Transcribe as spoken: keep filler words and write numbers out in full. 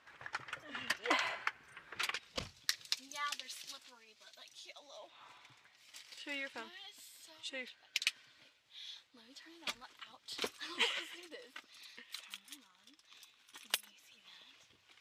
Yeah, they're slippery, but like yellow. Show your phone. So Show. Let me turn it on. Ouch. I don't want to see this. Turn it on. Can you see that?